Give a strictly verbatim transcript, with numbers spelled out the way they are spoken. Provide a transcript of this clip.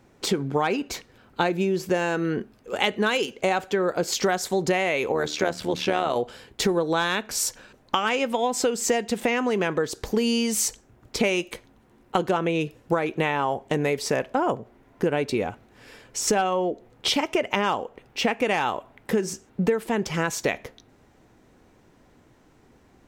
to write. I've used them at night after a stressful day or a stressful show to relax. I have also said to family members, please take a gummy right now. And they've said, oh, good idea. So check it out. Check it out because they're fantastic.